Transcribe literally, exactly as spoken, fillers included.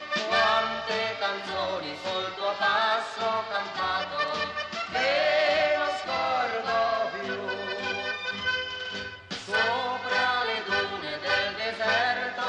Quante canzoni sul tuo passo cantato che non scordo più. Sopra le dune del deserto